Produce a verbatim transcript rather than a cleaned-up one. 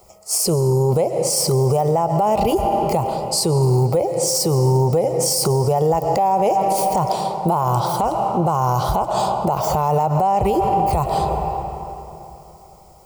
Sube, sube a la barriga, sube, sube, sube a la cabeza, baja, baja, baja a la barriga.